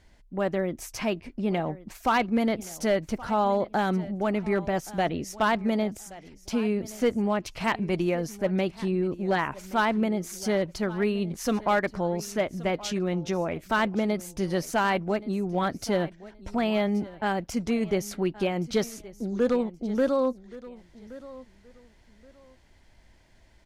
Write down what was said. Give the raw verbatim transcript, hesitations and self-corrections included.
whether it's take, you know, five minutes to, to call um, one of your best buddies, five minutes to sit and watch cat videos that make you laugh, five minutes to, to read some articles that, that you enjoy, five minutes to decide what you want to plan uh, to do this weekend, just little, little, little, little,